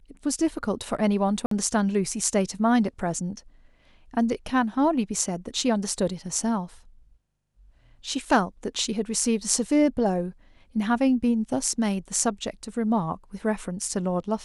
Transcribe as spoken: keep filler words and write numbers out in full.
It was difficult for anyone to understand Lucy's state of mind at present, and it can hardly be said that she understood it herself. She felt that she had received a severe blow in having been thus made the subject of remark with reference to Lord Loughton.